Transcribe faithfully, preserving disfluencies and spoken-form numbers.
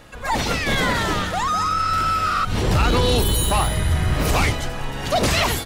Battle five. Fight!